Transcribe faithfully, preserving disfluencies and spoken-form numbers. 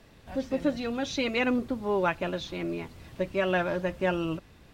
Depois fazia uma gêmea, era muito boa aquela gêmea, daquela, daquele